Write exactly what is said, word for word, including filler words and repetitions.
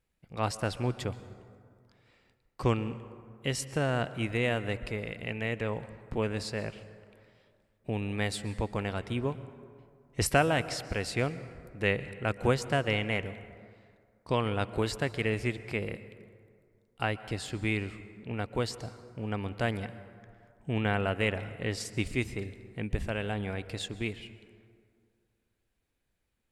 gastas mucho. Con esta idea de que enero puede ser un mes un poco negativo, está la expresión de la cuesta de enero. Con la cuesta quiere decir que hay que subir una cuesta, una montaña, una ladera. Es difícil empezar el año, hay que subir.